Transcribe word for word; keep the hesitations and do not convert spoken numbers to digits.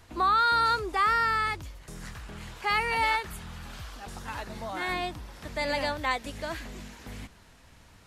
Mom, Dad, parents. Napaka ano mo ah. Ay, ito talagang daddy ko.